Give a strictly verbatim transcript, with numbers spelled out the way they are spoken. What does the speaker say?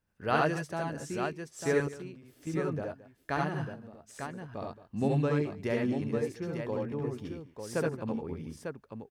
ꯔꯥꯖꯁꯊꯥꯟ ꯑꯁꯤ ꯁꯦꯜꯁꯀꯤ ꯐꯤꯚꯝꯗ ꯀꯥꯟꯅꯍꯟꯕ ꯃꯨꯝꯕꯥꯏ ꯗꯦꯜꯂꯤ ꯏꯟꯗꯁꯇ꯭ꯔꯤꯌꯦꯜ ꯀꯣꯔꯤꯗꯣꯔꯒꯤ ꯁꯔꯨꯛ ꯑꯃ ꯑꯣꯏꯔꯤ꯫